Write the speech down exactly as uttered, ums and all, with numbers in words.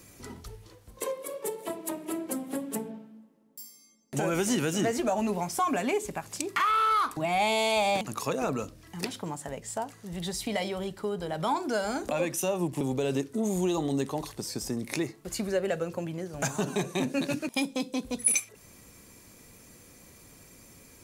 Bon, bah, vas-y, vas-y. Vas-y, bah, on ouvre ensemble, allez, c'est parti. Ah ouais. Incroyable. Ah, moi, je commence avec ça, vu que je suis la Yoriko de la bande. Hein. Avec ça, vous pouvez vous balader où vous voulez dans le monde des cancres, parce que c'est une clé. Si vous avez la bonne combinaison.